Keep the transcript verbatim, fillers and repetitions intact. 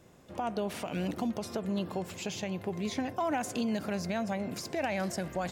odpadów, kompostowników w przestrzeni publicznej oraz innych rozwiązań wspierających właśnie